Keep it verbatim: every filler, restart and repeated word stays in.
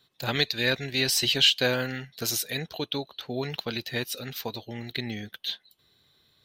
Damit werden wir sicherstellen, dass das Endprodukt hohen Qualitätsanforderungen genügt.